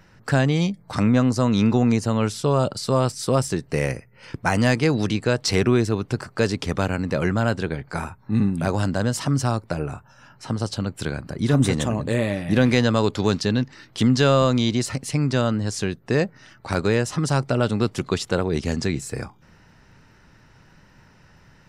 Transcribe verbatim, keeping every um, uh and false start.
북한이 광명성 인공위성을 쏘아, 쏘아, 쏘았을 때 만약에 우리가 제로에서부터 그까지 개발하는데 얼마나 들어갈까라고 음. 한다면 삼, 사억 달러. 삼, 사천억 들어간다. 이런 개념. 네. 이런 개념하고 두 번째는 김정일이 생전했을 때 과거에 삼, 사억 달러 정도 들 것이다라고 얘기한 적이 있어요.